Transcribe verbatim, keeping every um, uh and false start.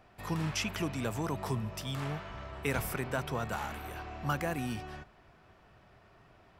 con un ciclo di lavoro continuo e raffreddato ad aria, magari